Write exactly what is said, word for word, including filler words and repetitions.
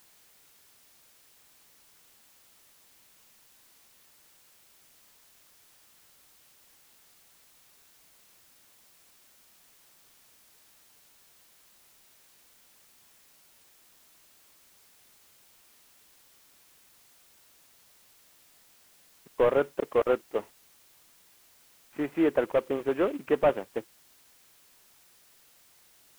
Correcto, correcto. Sí, sí, tal cual pienso yo. ¿Y qué pasa?